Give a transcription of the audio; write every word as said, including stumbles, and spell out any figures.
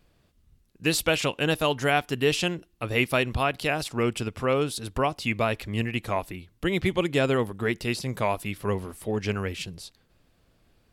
This special N F L Draft edition of Hey Fightin' Podcast, Road to the Pros, is brought to you by Community Coffee, bringing people together over great tasting coffee for over four generations.